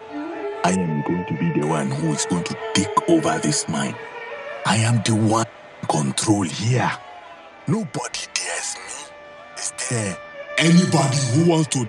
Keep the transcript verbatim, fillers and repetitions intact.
I am going to be the one who is going to take over this mine. I am the one in control here. Nobody dares me. Is there anybody who wants to